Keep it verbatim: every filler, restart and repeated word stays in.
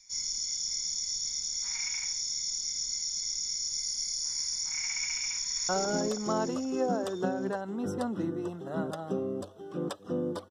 Ay, María es la gran misión divina.